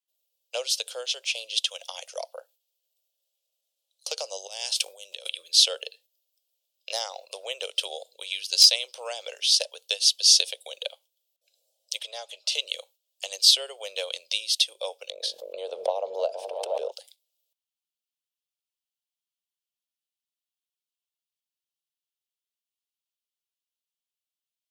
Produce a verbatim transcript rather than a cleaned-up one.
Notice the cursor changes to an eyedropper. Click on the last window you inserted. Now, the Window tool will use the same parameters set with this specific window. You can now continue and insert a window in these two openings near the bottom left of the building.